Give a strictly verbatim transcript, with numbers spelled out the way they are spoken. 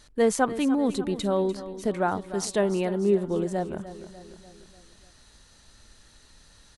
"There's something more to be told," said Ralph, as stony and immovable as ever.